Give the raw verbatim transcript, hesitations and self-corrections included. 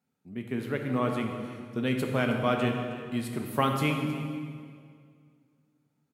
Because recognising the need to plan and budget is confronting.